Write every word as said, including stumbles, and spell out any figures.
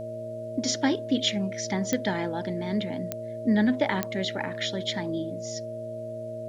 Despite featuring extensive dialogue in Mandarin, none of the actors were actually Chinese.